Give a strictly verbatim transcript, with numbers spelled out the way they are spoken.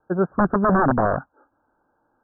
is a switchable handlebar.